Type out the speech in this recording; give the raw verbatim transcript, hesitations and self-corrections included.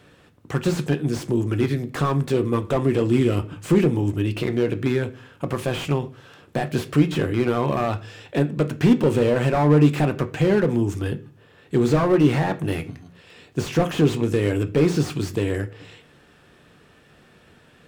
participant in this movement. He didn't come to Montgomery to lead a freedom movement. He came there to be a, a professional Baptist preacher, you know. Uh, and but the people there had already kind of prepared a movement. It was already happening. The structures were there. The basis was there.